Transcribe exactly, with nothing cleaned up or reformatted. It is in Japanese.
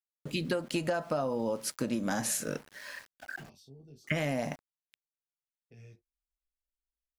時々ガパオを作ります。あ、そうですか。ええ。えー